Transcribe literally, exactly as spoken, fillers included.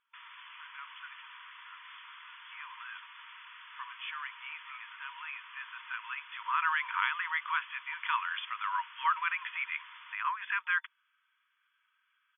To honoring highly requested new colors for their award-winning seating. They always have their...